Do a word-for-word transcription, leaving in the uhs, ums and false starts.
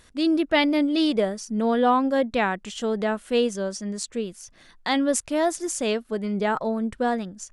The independent leaders no longer dared to show their faces in the streets and were scarcely safe within their own dwellings.